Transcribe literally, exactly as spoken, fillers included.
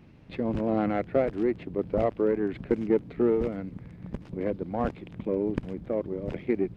You on the line. I tried to reach you, but the operators couldn't get through, and we had the market closed, and we thought we ought to hit it